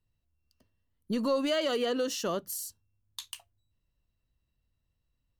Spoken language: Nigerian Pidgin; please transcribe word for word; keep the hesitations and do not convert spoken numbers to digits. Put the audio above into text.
You go wear your yellow shorts?